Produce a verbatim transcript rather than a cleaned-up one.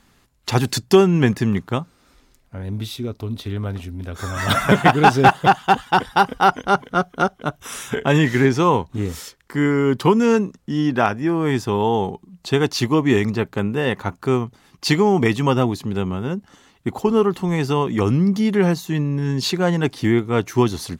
자주 듣던 멘트입니까? 아, 엠비씨가 돈 제일 많이 줍니다. 그나마. 그러세요? 아니 그래서 예. 그 저는 이 라디오에서 제가 직업이 여행 작가인데 가끔 지금은 매주마다 하고 있습니다만은 이 코너를 통해서 연기를 할 수 있는 시간이나 기회가 주어졌을